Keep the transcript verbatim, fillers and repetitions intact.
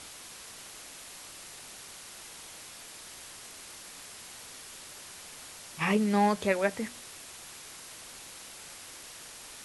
Ay, no, qué agüite.